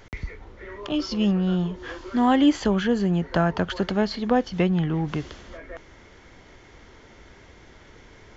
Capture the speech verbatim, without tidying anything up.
извини но алиса уже занята так что твоя судьба тебя не любит